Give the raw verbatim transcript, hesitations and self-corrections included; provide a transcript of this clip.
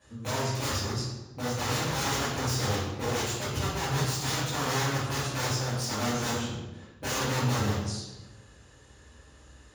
In those cases, was the invalid consent in which the people who stood to learn the first basic civilization better than millions.